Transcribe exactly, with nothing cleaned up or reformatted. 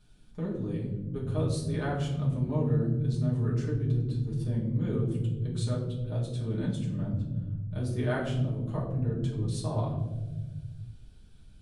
Thirdly, because the action of a motor is never attributed to the thing moved, except as to an instrument, as the action of a carpenter to a saw.